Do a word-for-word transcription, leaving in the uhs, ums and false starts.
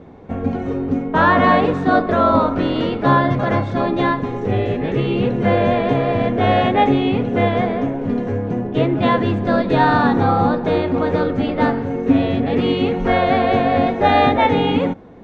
Paraíso tropical para soñar, Tenerife, Tenerife. Quien te ha visto ya no te puede olvidar, Tenerife, Tenerife.